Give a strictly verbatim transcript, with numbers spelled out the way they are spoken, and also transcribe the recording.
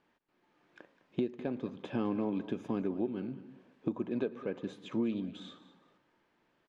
He had come to the town only to find a woman who could interpret his dreams.